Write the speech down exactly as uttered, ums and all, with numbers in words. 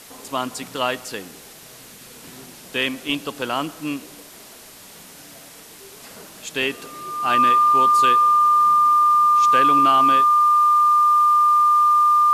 zweitausenddreizehn. Dem Interpellanten steht eine kurze Stellungnahme